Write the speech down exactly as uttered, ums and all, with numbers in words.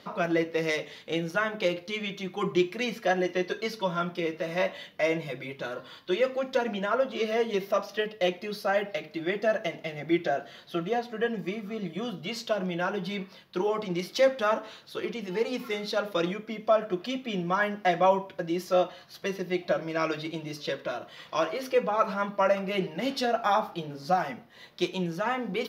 कर लेते हैं, एंजाइम के एक्टिविटी को डिक्रीज कर लेते हैं, तो इसको हम कहते हैं इनहिबिटर। तो ये कुछ टर्मिनोलॉजी है, ये substrate, active site, activator and inhibitor. So dear student, we will use this terminology throughout in this chapter, so it is very essential for you people to keep in mind about this uh, specific terminology in this chapter। और इसके बाद हम पढ़ेंगे nature of enzyme, कि enzyme